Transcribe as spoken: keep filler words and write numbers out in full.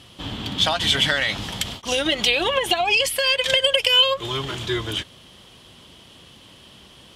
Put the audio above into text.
Shanti's returning. Gloom and doom? Is that what you said a minute ago? Gloom and doom is